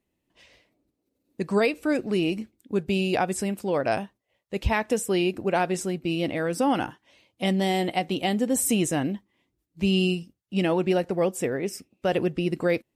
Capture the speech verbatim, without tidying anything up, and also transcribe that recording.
The Grapefruit League would be obviously in Florida. The Cactus League would obviously be in Arizona. And then at the end of the season, the, you know, it would be like the World Series, but it would be the Grape